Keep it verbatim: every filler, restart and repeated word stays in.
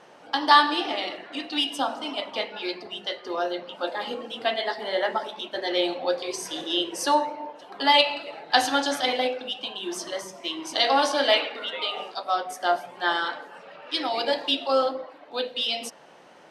Ang dami eh. You tweet something, it can be retweeted to other people. Kahit hindi ka nila kilala, makikita nila yung what you're seeing. So, like, as much as I like tweeting useless things, I also like tweeting about stuff na, you know, that people would be in